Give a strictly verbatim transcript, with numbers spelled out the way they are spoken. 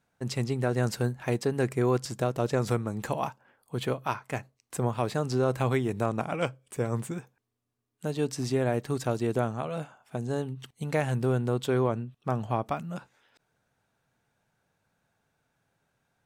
前进刀匠村还真的给我指到刀匠村门口啊，我就啊干，怎么好像知道他会演到哪了这样子。那就直接来吐槽阶段好了，反正应该很多人都追完漫画版了。